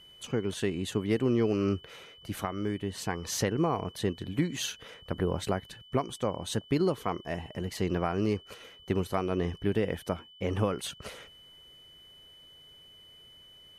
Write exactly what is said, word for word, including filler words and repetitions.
trykkelse i Sovjetunionen. De fremmødte sang salmer og tændte lys. Der blev også lagt blomster og sat billeder frem af Alexej Navalny. Demonstranterne blev derefter anholdt.